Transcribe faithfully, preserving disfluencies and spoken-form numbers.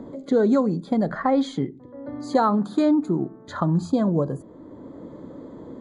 这又一天的开始，向天主呈现我的